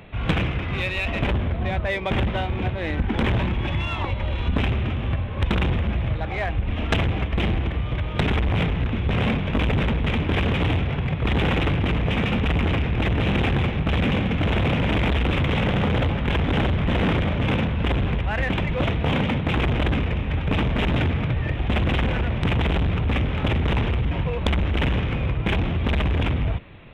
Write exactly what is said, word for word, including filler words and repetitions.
Yan yata yung magandang ano eh. Walang yan.